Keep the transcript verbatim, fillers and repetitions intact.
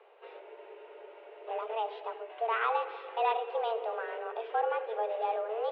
La crescita culturale e l'arricchimento umano e formativo degli alunni